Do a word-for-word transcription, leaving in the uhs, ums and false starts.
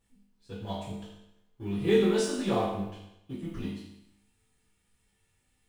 said Marchmont. "We will hear the rest of the argument, if you please."